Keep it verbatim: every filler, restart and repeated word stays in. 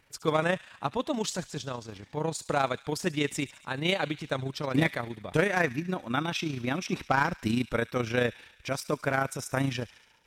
a potom už sa chceš naozaj že porozprávať, posedieť si a nie, aby ti tam húčala nejaká hudba. To je aj vidno na našich vianočných párty, pretože častokrát sa stane, že